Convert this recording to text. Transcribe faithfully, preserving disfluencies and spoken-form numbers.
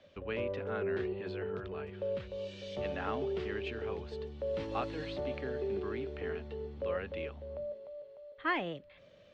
the way to honor his or her life. And now, here is your host, author, speaker, and bereaved parent, Laura Diehl. Hi,